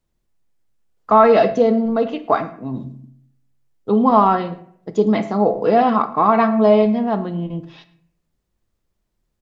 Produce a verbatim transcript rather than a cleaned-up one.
Coi ở trên mấy cái quảng, đúng rồi, ở trên mạng xã hội á, họ có đăng lên, thế là mình